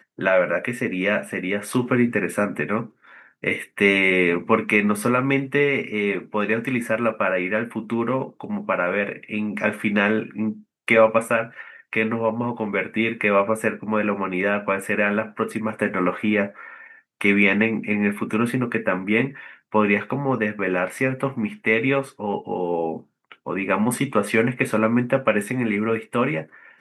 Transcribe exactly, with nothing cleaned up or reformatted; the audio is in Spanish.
La verdad que sería, sería súper interesante, ¿no? Este, porque no solamente eh, podría utilizarla para ir al futuro, como para ver en, al final en qué va a pasar, qué nos vamos a convertir, qué va a pasar como de la humanidad, cuáles serán las próximas tecnologías que vienen en el futuro, sino que también podrías como desvelar ciertos misterios o, o, o digamos situaciones que solamente aparecen en el libro de historia